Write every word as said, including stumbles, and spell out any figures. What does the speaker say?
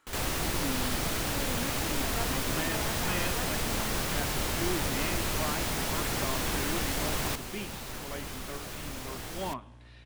Beast, Galatians thirteen, verse one.